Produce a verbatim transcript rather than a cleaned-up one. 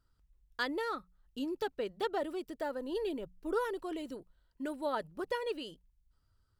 అన్నా, ఇంత పెద్ద బరువెత్తుతావని నేనెప్పుడూ అనుకోలేదు! నువ్వో అద్భుతానివి!